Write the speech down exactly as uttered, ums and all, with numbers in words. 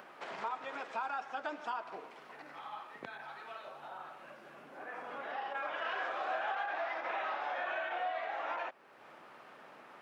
मामले में सारा सदन साथ हो।